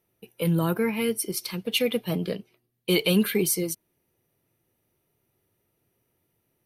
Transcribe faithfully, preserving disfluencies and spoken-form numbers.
in loggerheads is temperature dependent; it increases